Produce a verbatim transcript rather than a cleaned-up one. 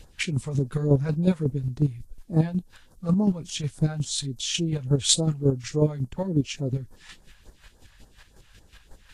affection for the girl had never been deep, and the moment she fancied she and her son were drawing toward each other,